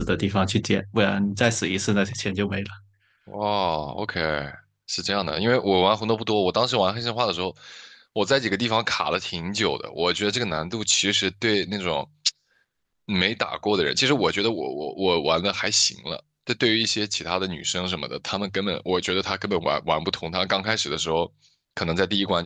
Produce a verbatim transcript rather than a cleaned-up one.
的地方去借，不然你再死一次，那些钱就没了。哦，OK，是这样的，因为我玩魂斗不多，我当时玩黑神话的时候，我在几个地方卡了挺久的。我觉得这个难度其实对那种没打过的人，其实我觉得我我我玩的还行了。这对于一些其他的女生什么的，她们根本，我觉得她根本玩玩不通。她刚开始的时候，可能在第一关